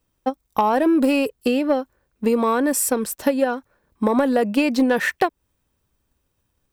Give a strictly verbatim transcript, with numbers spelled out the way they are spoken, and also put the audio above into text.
आरम्भे एव विमानसंस्थया मम लगेज् नष्टम्।